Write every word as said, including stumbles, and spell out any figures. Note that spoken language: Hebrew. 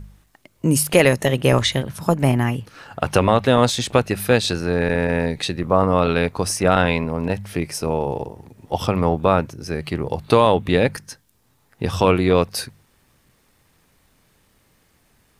נזכה ליותר רגעי אושר, לפחות בעיניי. את אמרת לי ממש משפט יפה, שזה כשדיברנו על כוס יין, או נטפליקס, או אוכל מעובד, זה כאילו אותו האובייקט, יכול להיות